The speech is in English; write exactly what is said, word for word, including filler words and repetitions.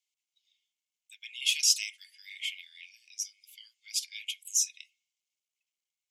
The Benicia State Recreation Area is on the far west edge of the city.